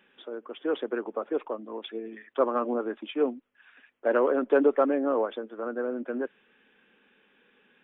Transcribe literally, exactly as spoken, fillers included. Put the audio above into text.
cuestións e preocupacións cando se toman alguna decisión, pero eu entendo tamén, ou a xente tamén debe de entender